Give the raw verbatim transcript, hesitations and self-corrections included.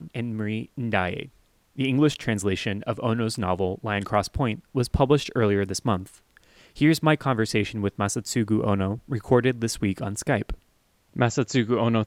Henry Ndaye. The English translation of Ono's novel Lion Cross Point was published earlier this month. Here's my conversation with Masatsugu Ono, recorded this week on Skype. Masatsugu Ono,